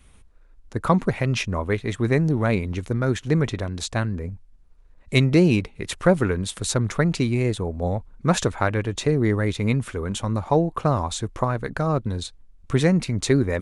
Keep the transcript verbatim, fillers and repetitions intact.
The comprehension of it is within the range of the most limited understanding. Indeed, its prevalence for some twenty years or more must have had a deteriorating influence on the whole class of private gardeners, presenting to them